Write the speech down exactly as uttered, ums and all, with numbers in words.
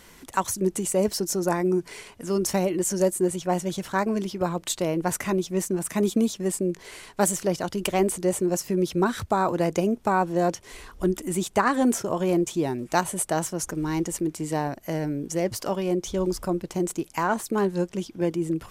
auch mit sich selbst sozusagen so ins Verhältnis zu setzen, dass ich weiß, welche Fragen will ich überhaupt stellen, was kann ich wissen, was kann ich nicht wissen, was ist vielleicht auch die Grenze dessen, was für mich machbar oder denkbar wird und sich darin zu orientieren, das ist das, was gemeint ist mit dieser ähm, Selbstorientierungskompetenz, die erstmal wirklich über diesen